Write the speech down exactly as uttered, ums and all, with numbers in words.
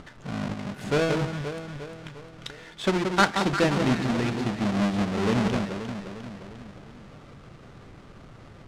Confirm. So we've accidentally deleted the user Melinda.